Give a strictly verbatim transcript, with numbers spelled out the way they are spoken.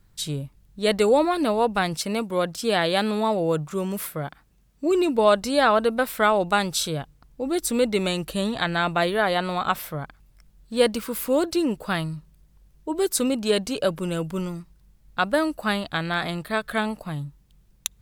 gye. Yɛde wɔma na wɔ bankye ne brɔde a yɛanoa wɔ waduro mu fra. Wuni brɔde a wɔde bɛfra wɔ bankye a, wobɛtumi de mankan anaa bayerɛ a yɛanoa afra. Yɛde fufuo di nkwan. Wobɛtumi de adi abunabunu, abɛnkwan anaa nkrakra nkwan.